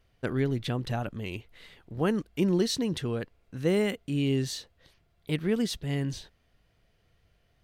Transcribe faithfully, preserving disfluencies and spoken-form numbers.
that really jumped out at me. When in listening to it, there is... It really spans